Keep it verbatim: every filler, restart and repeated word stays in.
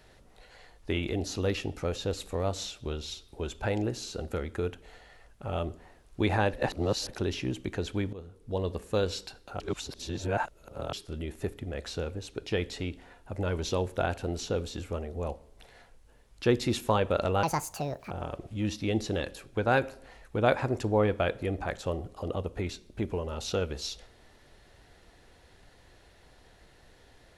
The installation process for us was, was painless and very good. Um, we had technical issues because we were one of the first uh, uh, to the new fifty meg service, but J T have now resolved that and the service is running well. J T's fibre allows us to um, use the internet without, without having to worry about the impact on, on other piece, people on our service.